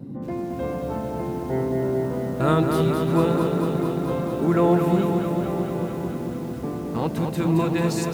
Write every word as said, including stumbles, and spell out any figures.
Un petit coin où l'on vit en toute modestie.